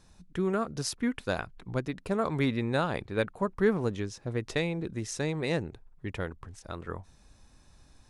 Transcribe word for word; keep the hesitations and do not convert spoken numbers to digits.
do not dispute that, but it cannot be denied that court privileges have attained the same end, returned Prince Andrew.